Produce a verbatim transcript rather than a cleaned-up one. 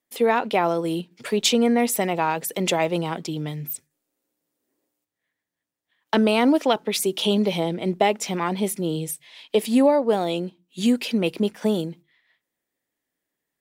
throughout Galilee, preaching in their synagogues and driving out demons. A man with leprosy came to him and begged him on his knees, "If you are willing, you can make me clean."